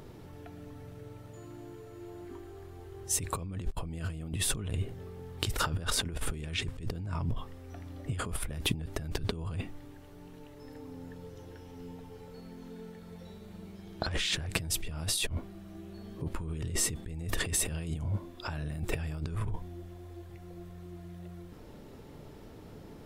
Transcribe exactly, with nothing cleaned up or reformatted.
C'est comme les premiers rayons du soleil qui traversent le feuillage épais d'un arbre et reflètent une teinte dorée. À chaque inspiration, vous pouvez laisser pénétrer ces rayons à l'intérieur de vous.